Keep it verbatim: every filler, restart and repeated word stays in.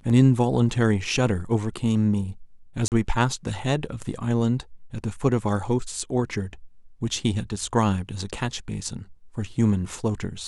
An involuntary shudder overcame me as we passed the head of the island at the foot of our host's orchard, which he had described as a catch basin for human floaters.